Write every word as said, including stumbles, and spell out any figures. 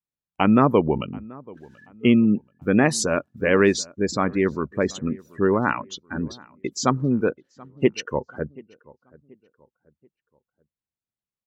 another woman. In Vanessa, there is this idea of replacement throughout, and it's something that Hitchcock had